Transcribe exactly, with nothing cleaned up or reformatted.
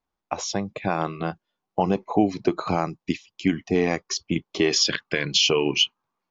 À cinq ans, on éprouve de grandes difficultés à expliquer certaines choses.